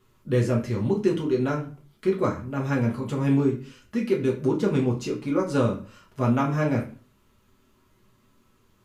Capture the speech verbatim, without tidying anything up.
Để giảm thiểu mức tiêu thụ điện năng, kết quả năm hai nghìn không trăm hai mươi tiết kiệm được bốn trăm mười một triệu ki lô oát giờ và năm hai nghìn